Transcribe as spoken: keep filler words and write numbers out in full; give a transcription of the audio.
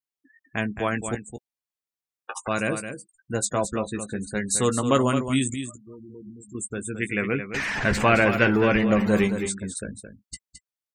and zero point four as far as the stop loss is concerned. So number one, please go to specific level as far as the lower end of the range is concerned.